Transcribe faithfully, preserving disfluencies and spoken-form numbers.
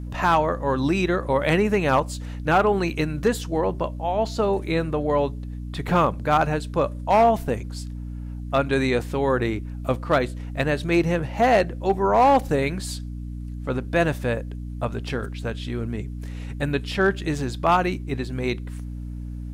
power or leader or anything else, not only in this world, but also in the world to come. God has put all things under the authority of Christ and has made him head over all things for the benefit of the church. That's you and me. And the church is his body. It is made